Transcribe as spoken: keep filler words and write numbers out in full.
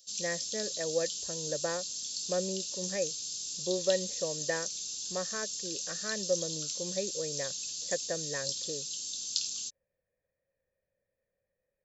National award ꯐꯪꯂꯕ ꯃꯃꯤ ꯀꯨꯝꯍꯩ ꯚꯨꯕꯟ ꯁꯣꯝꯗ ꯃꯍꯥꯛꯀꯤ ꯑꯍꯥꯟꯕ ꯃꯃꯤ ꯀꯨꯝꯍꯩ ꯑꯣꯏꯅ ꯁꯛꯇꯝ ꯂꯥꯡꯈꯤ꯫